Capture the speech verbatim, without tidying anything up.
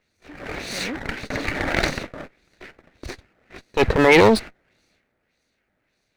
The tomatoes